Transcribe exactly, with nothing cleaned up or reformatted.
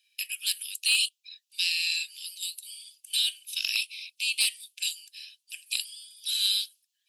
rất là nổi tiếng mà mọi người cũng nên phải đi đến một lần. Mình vẫn uh,